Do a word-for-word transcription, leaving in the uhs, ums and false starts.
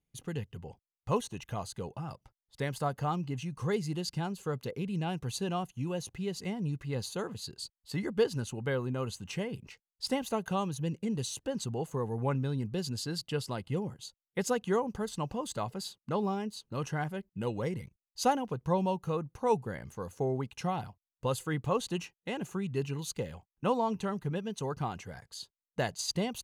is predictable. Postage costs go up. Stamps dot com gives you crazy discounts for up to eighty-nine percent off U S P S and U P S services, so your business will barely notice the change. Stamps dot com has been indispensable for over one million businesses just like yours. It's like your own personal post office. No lines, no traffic, no waiting. Sign up with promo code PROGRAM for a four-week trial, plus free postage and a free digital scale. No long-term commitments or contracts. That's Stamps.